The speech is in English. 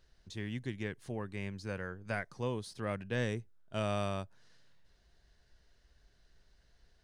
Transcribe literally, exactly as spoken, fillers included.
Here, you could get four games that are that close throughout a day. Uh,